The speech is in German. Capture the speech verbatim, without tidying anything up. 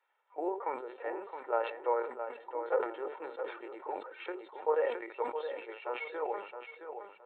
Hohe Konsistenz gleichbedeutend mit guter Bedürfnisbefriedigung schützt vor der Entwicklung psychischer Störungen.